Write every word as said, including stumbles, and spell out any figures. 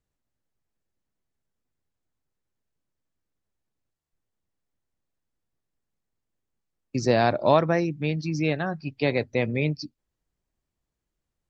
चीज है यार। और भाई मेन चीज ये है ना कि क्या कहते हैं, मेन